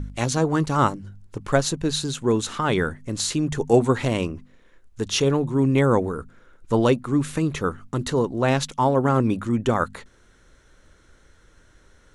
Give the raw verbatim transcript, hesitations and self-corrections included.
As I went on, the precipices rose higher and seemed to overhang. The channel grew narrower, the light grew fainter, until at last all around me grew dark.